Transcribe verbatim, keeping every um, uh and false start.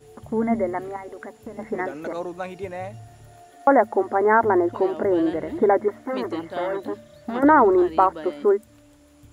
alcune della mia educazione finanziaria. Vuole accompagnarla nel comprendere che la gestione del soldi non ha un impatto sul